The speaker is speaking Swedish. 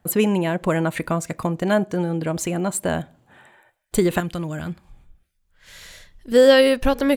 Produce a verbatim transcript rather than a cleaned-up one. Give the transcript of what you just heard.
svinningar på den afrikanska kontinenten under de senaste tio femton åren. Vi har ju pratat mycket